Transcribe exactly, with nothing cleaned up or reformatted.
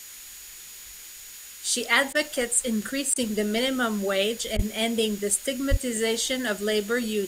She advocates increasing the minimum wage and ending the stigmatization of labor unions.